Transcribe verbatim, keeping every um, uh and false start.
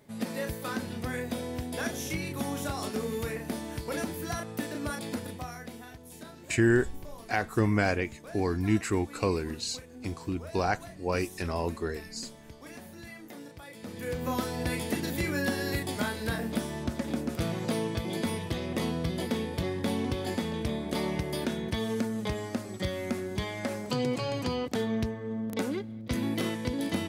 Pure achromatic or neutral colors include black, white, and all grays.